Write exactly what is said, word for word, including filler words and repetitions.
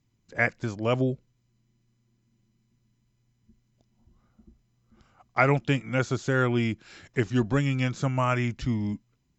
at this level, I don't think necessarily if you're bringing in somebody to